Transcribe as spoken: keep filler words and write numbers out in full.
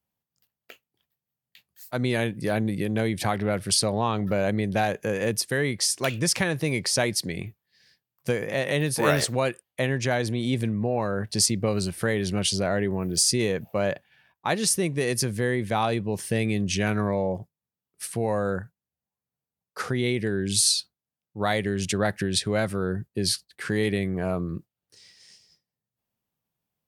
I mean, I, I you know you've talked about it for so long, but I mean that uh, it's very like this kind of thing excites me. The and it's right. and it's what energized me even more to see Beau is Afraid, as much as I already wanted to see it. But I just think that it's a very valuable thing in general for creators, writers, directors, whoever is creating um,